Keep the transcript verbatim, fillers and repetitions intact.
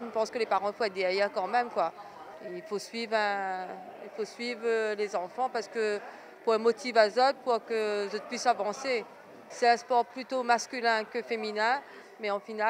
Je pense que les parents faut être derrière quand même, quoi. Il faut suivre, un, il faut suivre les enfants parce que pour motiver les autres, pour que je puisse avancer. C'est un sport plutôt masculin que féminin, mais en finale,